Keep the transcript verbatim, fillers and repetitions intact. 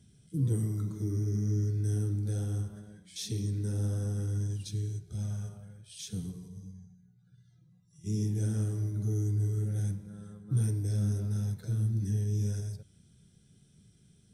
Dungunamda Shinajupa Sho Idam Gunurat Mandana Kamneyat